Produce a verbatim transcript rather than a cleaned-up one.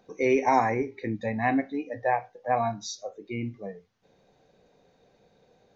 A I can dynamically adapt the balance of the gameplay.